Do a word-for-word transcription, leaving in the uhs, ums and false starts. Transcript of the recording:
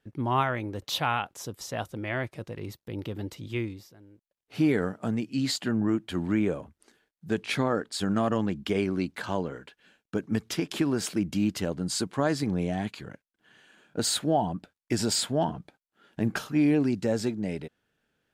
admiring the charts of South America that he's been given to use. And here, on the eastern route to Rio, the charts are not only gaily colored, but meticulously detailed and surprisingly accurate. A swamp is a swamp and clearly designated.